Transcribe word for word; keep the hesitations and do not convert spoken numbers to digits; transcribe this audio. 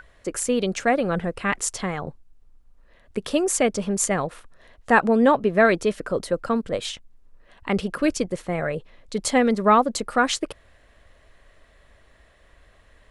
succeed in treading on her cat's tail. The king said to himself, "That will not be very difficult to accomplish," and he quitted the fairy, determined rather to crush the